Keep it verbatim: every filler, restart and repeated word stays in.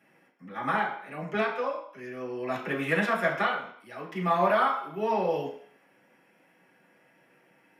La mar era un plato, pero las previsiones acertaron y a última hora hubo